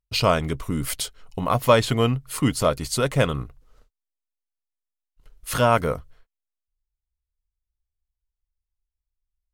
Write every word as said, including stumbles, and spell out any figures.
Schalen geprüft, um Abweichungen frühzeitig zu erkennen. Frage: